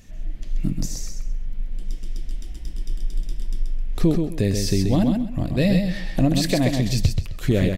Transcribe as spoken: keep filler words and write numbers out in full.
Cool, there's C one right there, and I'm just going to actually just create